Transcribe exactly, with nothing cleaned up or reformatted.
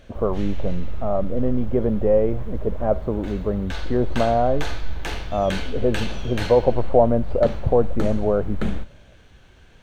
for a reason. Um, in any given day, it could absolutely bring tears to my eyes. Um, his his vocal performance up towards the end, where he